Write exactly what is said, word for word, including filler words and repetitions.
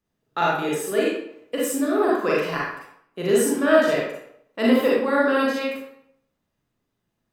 Obviously, it's not a quick hack. It isn't magic. And if it were magic,